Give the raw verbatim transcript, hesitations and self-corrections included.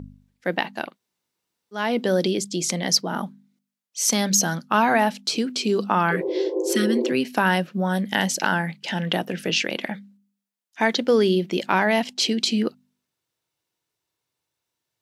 for Beko. Reliability is decent as well. Samsung R F two two R seven three five one S R counter depth refrigerator. Hard to believe the R F two two